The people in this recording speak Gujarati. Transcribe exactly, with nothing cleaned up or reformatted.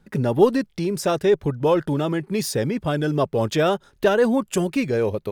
એક નવોદિત ટીમ સાથે ફૂટબોલ ટૂર્નામેન્ટની સેમિફાઇનલમાં પહોંચ્યા ત્યારે હું ચોંકી ગયો હતો.